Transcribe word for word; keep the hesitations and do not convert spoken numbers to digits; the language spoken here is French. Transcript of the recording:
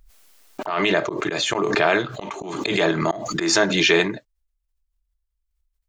Parmi la population locale, on trouve également des indigènes.